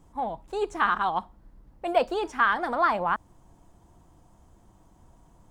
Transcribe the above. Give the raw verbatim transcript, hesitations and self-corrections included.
โหขี้ฉาเหรอเป็นเด็กขี้ฉาตั้งแต่เมื่อไหร่วะ